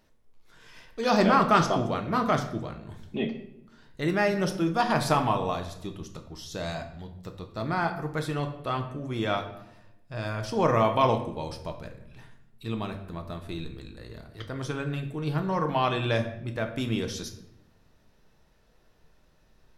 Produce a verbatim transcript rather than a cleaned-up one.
Joo, hei, mä oon kans kuvannut. Mä oon kans kuvannut. Niin. Eli mä innostuin vähän samanlaisesta jutusta kuin sä, mutta tota, mä rupesin ottaa kuvia ää, suoraan valokuvauspaperille, ilman että mä otan filmille. Ja, ja tämmöiselle niin kuin ihan normaalille, mitä Pimiössä